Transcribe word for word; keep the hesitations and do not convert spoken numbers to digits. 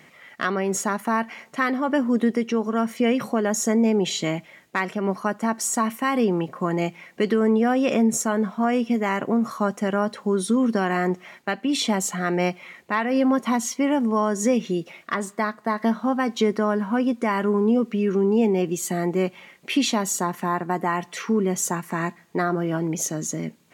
اما این سفر تنها به حدود جغرافیایی خلاصه نمیشه، بلکه مخاطب سفری میکنه به دنیای انسانهایی که در اون خاطرات حضور دارند و بیش از همه برای ما تصویر واضحی از دغدغه ها و جدال های درونی و بیرونی نویسنده پیش از سفر و در طول سفر نمایان میسازه.